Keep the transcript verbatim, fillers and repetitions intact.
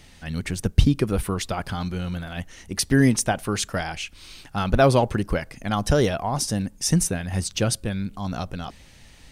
which was the peak of the first dot-com boom. And then I experienced that first crash. Um, but that was all pretty quick. And I'll tell you, Austin, since then, has just been on the up and up.